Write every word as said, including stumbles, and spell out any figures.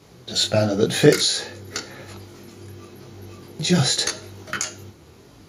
a spanner that fits just